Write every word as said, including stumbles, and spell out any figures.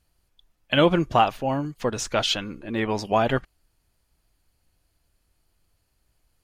An open platform for discussion enables wider